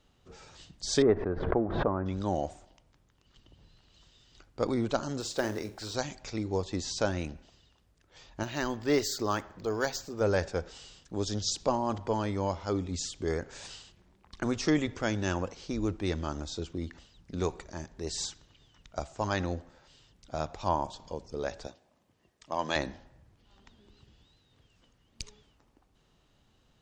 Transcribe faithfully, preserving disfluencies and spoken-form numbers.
see it as Paul signing off, but we would understand exactly what he's saying and how this, like the rest of the letter, was inspired by your Holy Spirit. And we truly pray now that he would be among us as we look at this uh, final uh, part of the letter. Amen.